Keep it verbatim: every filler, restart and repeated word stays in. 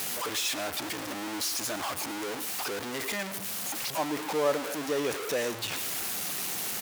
akkor is csináltunk egy mínusz tizenhat millió környékén, amikor ugye jött egy